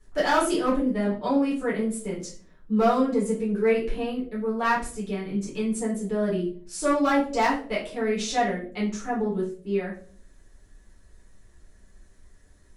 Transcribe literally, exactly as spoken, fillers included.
But Elsie opened them only for an instant, moaned as if in great pain, and relapsed again into insensibility, so like death that Carrie shuddered and trembled with fear.